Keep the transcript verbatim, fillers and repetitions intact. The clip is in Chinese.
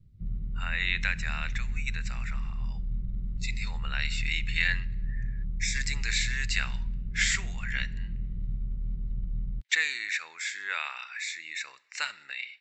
嗨，大家周一的早上好。今天我们来学一篇《诗经》的诗，叫《硕人》。这首诗啊，是一首赞美